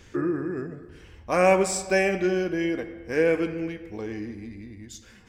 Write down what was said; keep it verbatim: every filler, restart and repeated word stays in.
I was standing in a heavenly place